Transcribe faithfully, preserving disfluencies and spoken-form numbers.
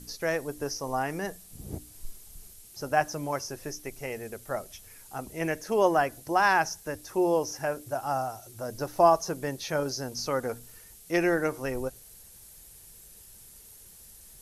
straight with this alignment. So that's a more sophisticated approach. Um, in a tool like BLAST, the tools have, the, uh, the defaults have been chosen sort of iteratively with